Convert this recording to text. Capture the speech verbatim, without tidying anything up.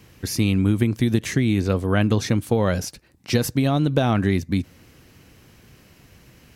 We're seen moving through the trees of Rendlesham Forest, just beyond the boundaries between